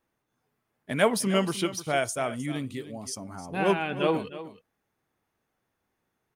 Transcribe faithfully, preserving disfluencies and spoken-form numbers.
And there were some memberships passed out, and you didn't get one somehow. Nah, no, no.